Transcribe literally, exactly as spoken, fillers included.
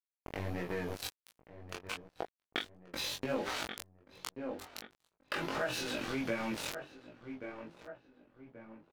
and it is, and it is, still, still, compresses and rebounds, presses and rebounds, presses and rebounds.